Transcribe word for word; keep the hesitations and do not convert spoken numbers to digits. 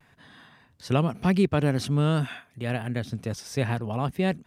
Selamat pagi pada anda semua. Diharap anda sentiasa sihat walafiat